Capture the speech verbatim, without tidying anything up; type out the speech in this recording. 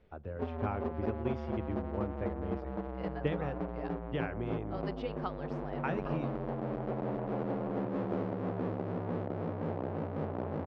out there in Chicago, because at least he could do one thing amazing. And that's David had, yeah. yeah, I mean... Oh, the Jay Cutler slam. I think he...